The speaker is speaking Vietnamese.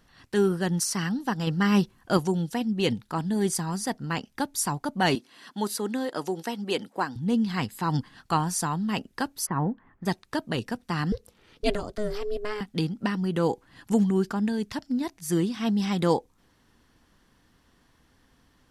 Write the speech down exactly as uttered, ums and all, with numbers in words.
Từ gần sáng và ngày mai, ở vùng ven biển có nơi gió giật mạnh cấp sáu, cấp bảy. Một số nơi ở vùng ven biển Quảng Ninh, Hải Phòng có gió mạnh cấp sáu, giật cấp bảy, cấp tám. Nhiệt độ từ hai mươi ba đến ba mươi độ, vùng núi có nơi thấp nhất dưới hai mươi hai độ.